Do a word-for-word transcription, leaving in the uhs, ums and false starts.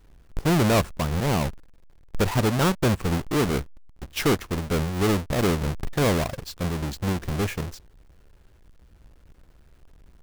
clean enough by now, but had it not been for the order, the church would have been little better than paralyzed under these new conditions.